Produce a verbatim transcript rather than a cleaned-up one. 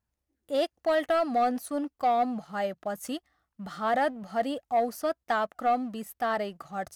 एकपल्ट मनसुन कम भएपछि भारतभरि औसत तापक्रम बिस्तारै घट्छ।